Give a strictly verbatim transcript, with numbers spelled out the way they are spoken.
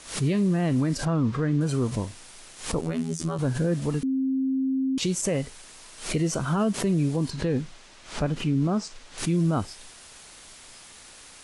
The young man went home very miserable. But when his mother heard what it she said, "It is a hard thing you want to do, but if you must, you must."